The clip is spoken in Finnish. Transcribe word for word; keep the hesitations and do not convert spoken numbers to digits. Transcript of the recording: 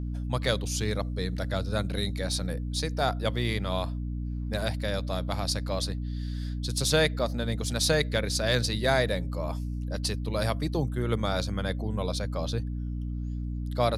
makeutussiirappia, mitä käytetään drinkeissä, niin sitä ja viinaa ja ehkä jotain vähän sekaisin. Sitten sä seikkaat ne niinku siinä seikkarissa ensin jäidenkaa, että sit tulee ihan vitun kylmää ja se menee kunnolla sekaisin. Kaadat